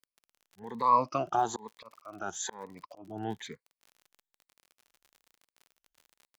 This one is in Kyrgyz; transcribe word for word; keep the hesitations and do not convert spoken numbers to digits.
Мурда алтын казылып жатканда цианид колдонулчу.